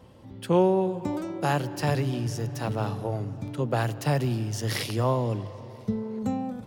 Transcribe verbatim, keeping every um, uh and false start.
تو برتری ز توهم، تو برتری ز خیال.